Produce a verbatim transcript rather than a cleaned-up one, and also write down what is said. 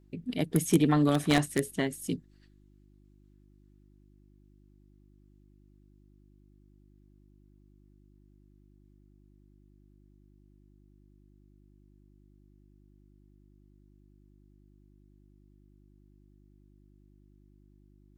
e, e questi rimangono fine a se stessi.